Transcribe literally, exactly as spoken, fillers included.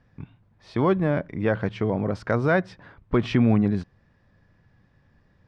Сегодня я хочу вам рассказать, почему нельзя